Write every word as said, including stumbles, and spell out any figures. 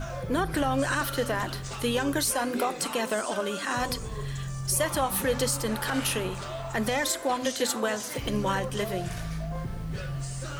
Not long after that, the younger son got together all he had, set off for a distant country, and there squandered his wealth in wild living.